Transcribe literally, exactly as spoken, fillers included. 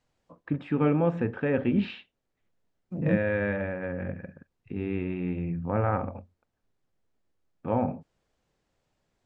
Culturellement, c'est très riche. Mhm. Euh, et voilà. Bon,